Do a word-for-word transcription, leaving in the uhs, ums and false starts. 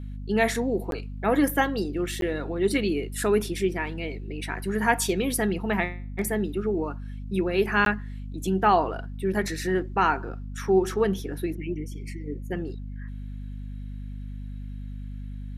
应该是误会。然后这个三米就是我觉得这里稍微提示一下应该也没啥，就是它前面是三米后面还是三米，就是我以为它已经到了，就是它只是 bug 出出问题了，所以才一直显示三米。